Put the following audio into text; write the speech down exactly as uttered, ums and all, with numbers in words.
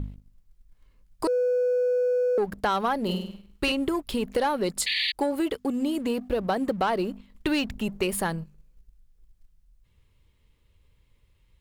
ਕੁਝ ਉਪਭੋਗਤਾਵਾਂ ਨੇ ਪੇਂਡੂ ਖੇਤਰਾਂ ਵਿੱਚ ਕੋਵਿਡ ਉੱਨੀ ਦੇ ਪ੍ਰਬੰਧ ਬਾਰੇ ਟਵੀਟ ਕੀਤੇ ਸਨ।